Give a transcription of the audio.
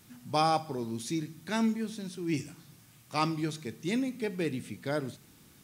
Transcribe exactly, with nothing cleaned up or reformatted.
va a producir cambios en su vida, cambios que tienen que verificar.